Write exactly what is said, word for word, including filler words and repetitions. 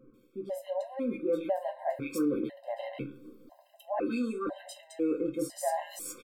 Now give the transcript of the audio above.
Because please give them a price for you. What you want to do is discuss